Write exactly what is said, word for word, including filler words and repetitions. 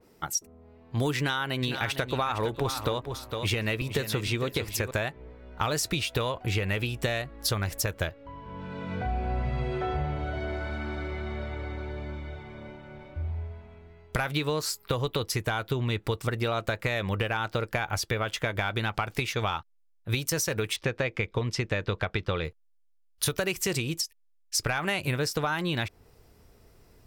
Možná není až taková hloupost to, že nevíte, co v životě chcete, ale spíš to, že nevíte, co nechcete. Pravdivost tohoto citátu mi potvrdila také moderátorka a zpěvačka Gábina Partyšová. Více se dočtete ke konci této kapitoly. Co tady chci říct? Správné investování na